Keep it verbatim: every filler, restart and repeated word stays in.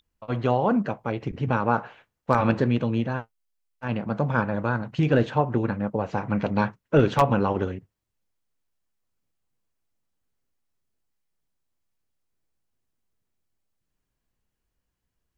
เราย้อนกลับไปถึงที่มาว่ากว่ามันจะมีตรงนี้ได้เนี่ยมันต้องผ่านอะไรบ้างอะพี่ก็เลยชอบดูหนังแนวประวัติศาสตร์เหมือนกันนะเออชอบเหมือนเราเลย